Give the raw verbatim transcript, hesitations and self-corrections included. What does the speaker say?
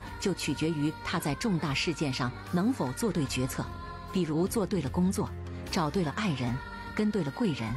就取决于他在重大事件上能否做对决策，比如做对了工作，找对了爱人，跟对了贵人。